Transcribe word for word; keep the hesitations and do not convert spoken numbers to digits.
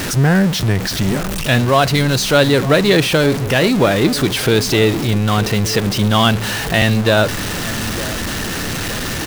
marriage next year. And right here in Australia, radio show Gay Waves, which first aired in nineteen seventy-nine, and uh,